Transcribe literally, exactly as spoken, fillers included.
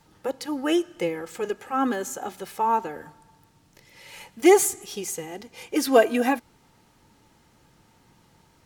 but to wait there for the promise of the Father. This, he said, is what you have